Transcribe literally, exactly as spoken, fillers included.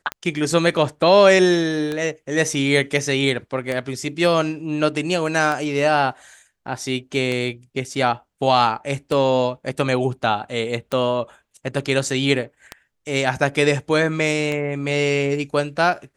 Que incluso me costó el, el el decidir qué seguir, porque al principio no tenía una idea así que, que decía, "Buah, esto, esto me gusta, eh, esto, esto quiero seguir". Eh, hasta que después me, me di cuenta